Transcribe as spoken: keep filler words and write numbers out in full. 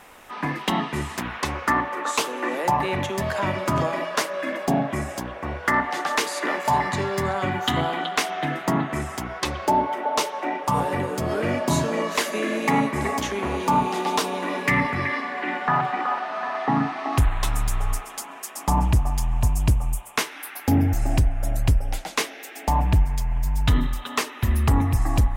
So where did you come from? There's nothing to run from. Where the roots will feed the tree.